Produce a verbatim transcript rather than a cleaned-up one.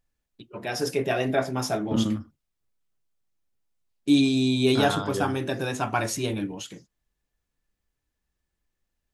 y lo que hace es que te adentras más al bosque. Mm. Y ella Ah, ya. supuestamente te desaparecía en el bosque.